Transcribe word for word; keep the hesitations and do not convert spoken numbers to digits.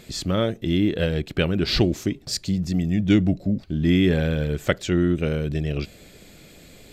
et euh, qui permet de chauffer, ce qui diminue de beaucoup les euh, factures euh, d'énergie.